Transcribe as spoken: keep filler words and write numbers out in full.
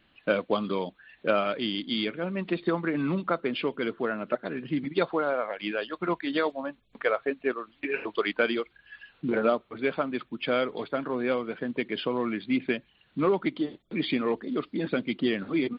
eh, cuando uh, y, y realmente este hombre nunca pensó que le fueran a atacar, es decir, vivía fuera de la realidad. Yo creo que llega un momento en que la gente, los líderes autoritarios, ¿verdad?, pues dejan de escuchar o están rodeados de gente que solo les dice no lo que quieren oír, sino lo que ellos piensan que quieren oír.